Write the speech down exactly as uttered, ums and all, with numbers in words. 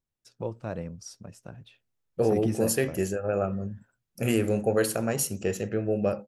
Voltaremos mais tarde. Se Oh, com quiser, claro. certeza, vai lá, mano. E vamos conversar mais sim, que é sempre um bom, ba-